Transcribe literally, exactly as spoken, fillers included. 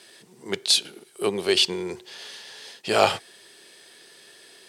mit irgendwelchen, ja,